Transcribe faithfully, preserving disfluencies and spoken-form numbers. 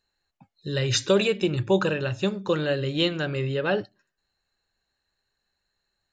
La historia tiene poca relación con la leyenda medieval